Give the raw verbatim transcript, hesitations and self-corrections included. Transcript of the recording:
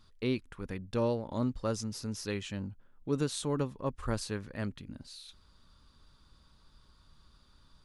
ached with a dull, unpleasant sensation, with a sort of oppressive emptiness.